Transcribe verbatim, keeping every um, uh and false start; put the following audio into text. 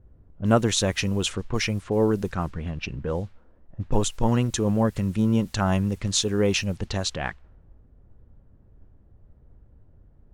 Another section was for pushing forward the comprehension bill and postponing to a more convenient time the consideration of the Test Act.